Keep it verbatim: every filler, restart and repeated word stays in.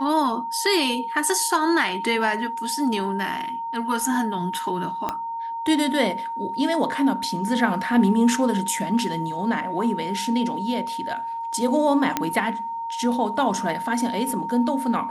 哦，所以它是酸奶对吧？就不是牛奶。如果是很浓稠的话，对对对，我因为我看到瓶子上它明明说的是全脂的牛奶，我以为是那种液体的，结果我买回家之后倒出来，发现哎，怎么跟豆腐脑